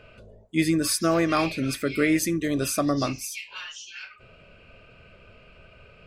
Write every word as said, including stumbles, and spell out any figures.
using the snowy mountains for grazing during the summer months.